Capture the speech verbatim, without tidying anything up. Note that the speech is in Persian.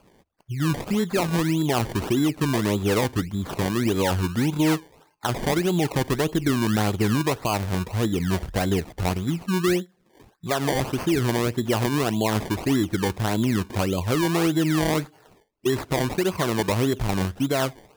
دوستی جهانی مؤسسه‌ای که مناظرات دوستانه راه دور رو از طریق مکاتبات بین مردمی با فرهنگ‌های مختلف ترویج میده و مؤسسه حمایت جهانی هم مؤسسه‌ای که با تأمین کالاهای مورد نیاز اسپانسر خانواده‌های پناهجو در